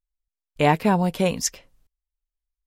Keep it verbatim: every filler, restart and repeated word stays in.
Ærkeamerikansk.